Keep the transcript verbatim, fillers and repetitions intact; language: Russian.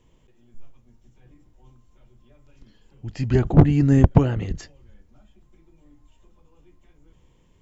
у тебя куриная память